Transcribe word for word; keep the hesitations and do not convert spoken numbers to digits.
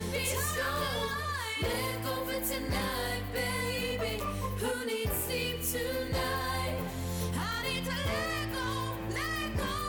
Let go for tonight, baby. Who needs sleep tonight? I need to let go, let go.